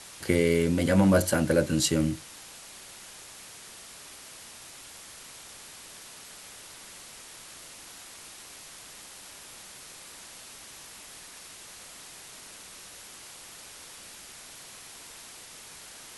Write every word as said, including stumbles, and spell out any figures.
que me llaman bastante la atención.